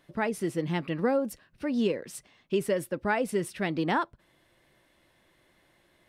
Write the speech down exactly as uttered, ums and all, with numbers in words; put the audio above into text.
prices in Hampton Roads for years. He says the price is trending up.